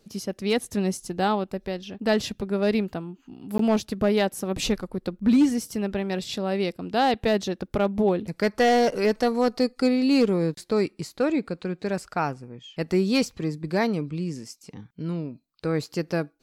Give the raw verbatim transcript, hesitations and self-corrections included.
ответственности, да, вот опять же, дальше поговорим, там, вы можете бояться вообще какой-то близости, например, с человеком, да, опять же, это про боль. Так это, это вот и коррелирует с той историей, которую ты рассказываешь. Это и есть про избегание близости. Ну, то есть это